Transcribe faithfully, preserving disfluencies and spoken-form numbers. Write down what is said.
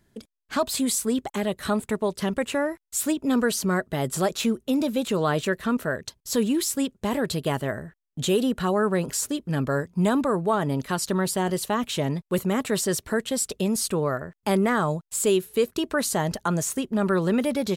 helps you sleep at a comfortable temperature. Sleep Number Smart Beds let you individualize your comfort so you sleep better together. J D Power ranks Sleep Number number one in customer satisfaction with mattresses purchased in-store. And now, save fifty percent on the Sleep Number Limited Edition